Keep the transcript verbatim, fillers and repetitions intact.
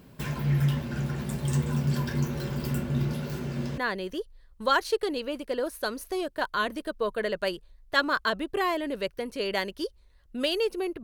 అనేది వార్షిక నివేదికలో సంస్థ యొక్క ఆర్థిక పోకడలపై తమ అభిప్రాయాలను వ్యక్తం చేయడానికి మేనేజ్మెంట్